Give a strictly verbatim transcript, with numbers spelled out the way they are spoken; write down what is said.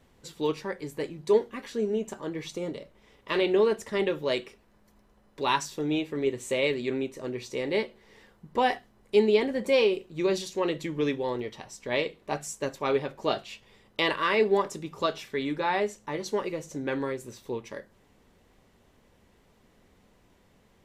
this flowchart is that you don't actually need to understand it. And I know that's kind of like blasphemy for me to say that you don't need to understand it, but in the end of the day, you guys just want to do really well in your test, right? That's that's why we have Clutch. And I want to be Clutch for you guys. I just want you guys to memorize this flowchart.